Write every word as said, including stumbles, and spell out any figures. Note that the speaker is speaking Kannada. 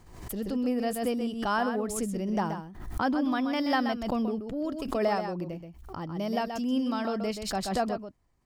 ಹಸ್ರು ತುಂಬಿದ ರಸ್ತೆಲಿ ಕಾರ್ ಓಡ್ಸಿದ್ರಿಂದ ಅದು ಮಣ್ಣೆಲ್ಲ ಮೆತ್ಕೊಂಡು ಪೂರ್ತಿ ಕೊಳೆ ಆಗೋಗಿದೆ. ಅದ್ನೆಲ್ಲ ಕ್ಲೀನ್ ಮಾಡೋದೆಷ್ಟ್ ಕಷ್ಟ ಗೊತ್ತಾ?